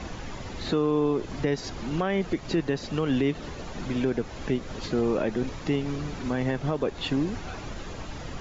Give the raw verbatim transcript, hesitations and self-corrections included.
So there's my picture, there's no lift below the pic, so I don't think might have. How about you?